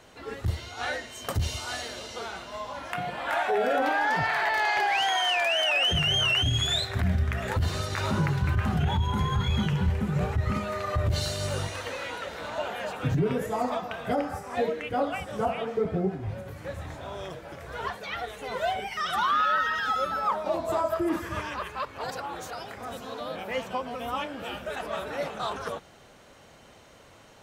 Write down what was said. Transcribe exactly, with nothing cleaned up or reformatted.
Ich würde sagen, ganz, ganz knapp unterboten. Und saftig! Jetzt kommt der Lang!